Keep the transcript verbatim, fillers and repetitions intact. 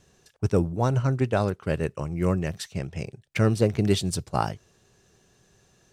with a one hundred dollars credit on your next campaign. Terms and conditions apply.